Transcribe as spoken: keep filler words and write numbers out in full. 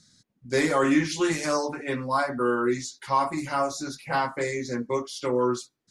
They are usually held in libraries, coffee houses, cafes, and bookstores.